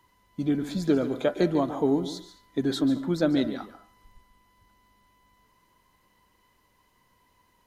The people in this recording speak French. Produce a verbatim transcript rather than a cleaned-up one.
Il est le fils de l'avocat Edward Hawes et de son épouse Amelia.